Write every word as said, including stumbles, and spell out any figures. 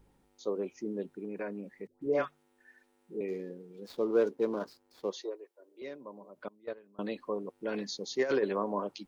sobre el fin del primer año de gestión, eh, resolver temas sociales también. Vamos a cambiar el manejo de los planes sociales, le vamos a quitar